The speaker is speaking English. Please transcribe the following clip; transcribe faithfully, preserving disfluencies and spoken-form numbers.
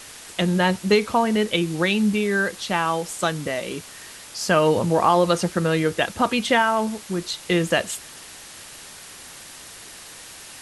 and that they're calling it a reindeer chow sundae. So where all of us are familiar with that puppy chow, which is that